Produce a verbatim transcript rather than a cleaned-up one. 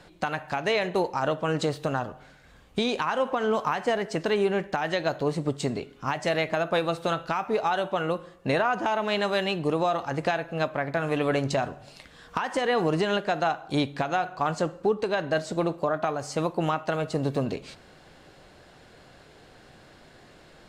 తన కథే అంటూ ఆరోపణలు చేస్తున్నారు. ఈ ఆరోపణలు ఆచార్య చిత్ర యూనిట్ తాజాగా తోసిపుచ్చింది. ఆచార్య కథపై వస్తున్న కాపీ ఆరోపణలు నిరాధారమైనవని గురువారం అధికారికంగా ప్రకటన వెలువడించారు. ఆచార్య ఒరిజినల్ కథ, ఈ కథ కాన్సెప్ట్ పూర్తిగా దర్శకుడు కొరటాల శివకు మాత్రమే చెందుతుంది.